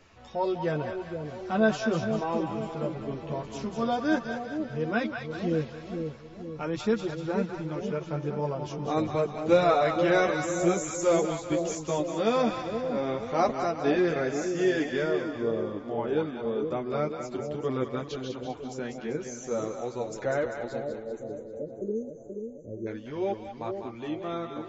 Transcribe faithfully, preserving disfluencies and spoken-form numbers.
qolgani ana shu mavzu tarafida tortishuv bo'ladi. Demak, Alisher biz bilan tinglovchilar qanday bog'lanishi mumkin? Albatta, agar siz O'zbekistonni har qanday Rossiyaga moyil davlat strukturalaridan chiqishni xohlasangiz, ozod Skype, ozod agar yo'q, ma'qullayman,